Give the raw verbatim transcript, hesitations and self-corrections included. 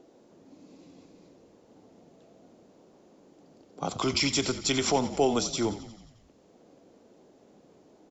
Отключить этот телефон полностью.